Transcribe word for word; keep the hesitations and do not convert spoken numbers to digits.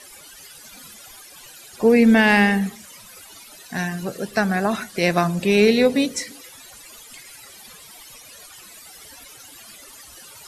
kui me võtame lahti evangeeliumid,